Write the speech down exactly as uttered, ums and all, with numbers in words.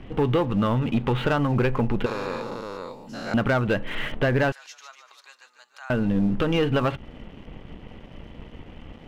podobną i posraną grę komputerową. Naprawdę, ta gra zniszczyła mnie pod względem mentalnym. To nie jest dla was